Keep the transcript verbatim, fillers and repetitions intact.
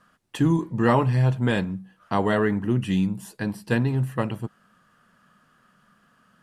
Two brownhaired men are wearing blue jeans and standing in front of a